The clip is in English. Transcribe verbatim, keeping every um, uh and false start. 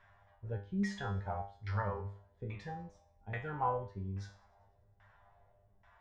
The Keystone Cops drove Phaetons, either Model Ts